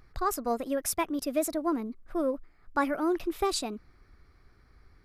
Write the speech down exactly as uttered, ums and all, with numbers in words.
possible that you expect me to visit a woman who, by her own confession,